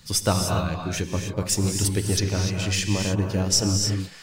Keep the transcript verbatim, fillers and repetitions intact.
to stává, jako, že pak, pak si někdo zpětně říká, ježišmarja, teď já jsem